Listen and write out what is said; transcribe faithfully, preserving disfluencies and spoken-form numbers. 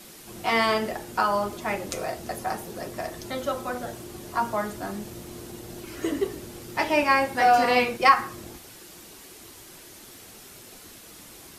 and I'll try to do it as fast as I could. And she'll force us. I'll force them. Okay guys, like so, today. Yeah.